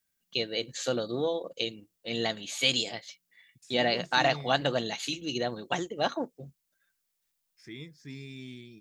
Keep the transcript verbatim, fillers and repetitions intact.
que en solo dúo en, en la miseria. Así. Y ahora, sí, ahora sí. jugando con la Sylvie quedamos igual debajo. Po. Sí, sí.